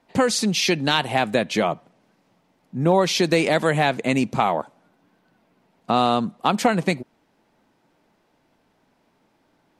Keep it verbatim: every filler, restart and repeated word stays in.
person should not have that job, nor should they ever have any power. Um, I'm trying to think.